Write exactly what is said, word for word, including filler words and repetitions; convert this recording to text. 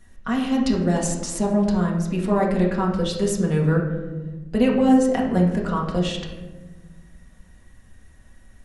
I had to rest several times before I could accomplish this maneuver, but it was at length accomplished.